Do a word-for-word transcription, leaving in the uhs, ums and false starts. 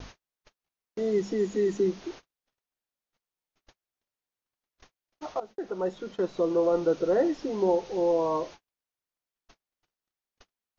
Sì, sì, sì, sì. No, aspetta, ma è successo al novantatreesimo o a...